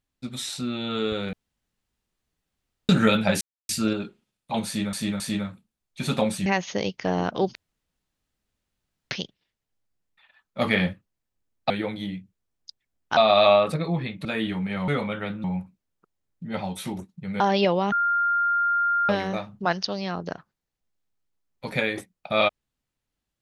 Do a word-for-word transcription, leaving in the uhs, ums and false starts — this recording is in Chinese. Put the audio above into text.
是不是是人还是东西呢？西呢？西呢？就是东西。它是一个物品。OK，呃，用意。呃，这个物品对有没有对我们人有有没有好处？有没有？呃，有啊，呃，有呃，啦。蛮重要的。OK，呃，